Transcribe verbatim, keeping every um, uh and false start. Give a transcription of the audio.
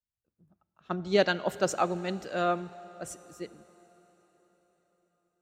haben die ja dann oft das Argument, ähm, was